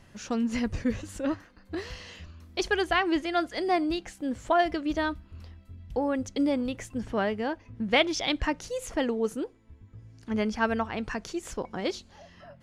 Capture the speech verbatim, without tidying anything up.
schon sehr böse. Ich würde sagen, wir sehen uns in der nächsten Folge wieder. Und in der nächsten Folge werde ich ein paar Keys verlosen. Denn ich habe noch ein paar Keys für euch.